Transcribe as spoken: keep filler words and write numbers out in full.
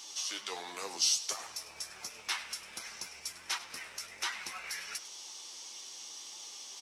Shit don't never stop.